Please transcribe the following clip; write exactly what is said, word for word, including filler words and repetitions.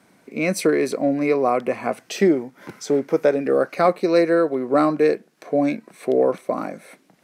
The answer is only allowed to have two. So we put that into our calculator, we round it, zero point four five.